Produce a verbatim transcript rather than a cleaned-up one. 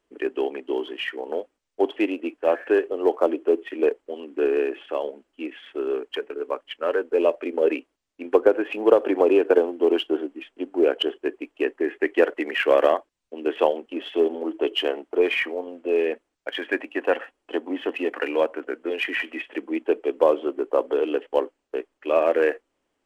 două mii douăzeci și unu pot fi ridicate în localitățile unde s-au închis centre de vaccinare de la primării. Din păcate, singura primărie care nu dorește să distribuie aceste etichete este chiar Timișoara, unde s-au închis multe centre și unde aceste etichete ar trebui să fie preluate de dânsii și distribuite pe bază de tabele foarte clare,